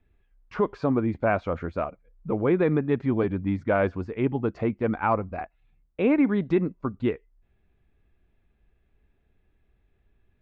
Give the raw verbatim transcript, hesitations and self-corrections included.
took some of these pass rushers out of it. The way they manipulated these guys was able to take them out of that. Andy Reid didn't forget.